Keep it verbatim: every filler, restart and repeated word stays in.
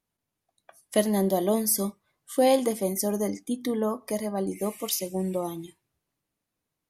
Fernando Alonso fue el defensor del título que revalidó por segundo año.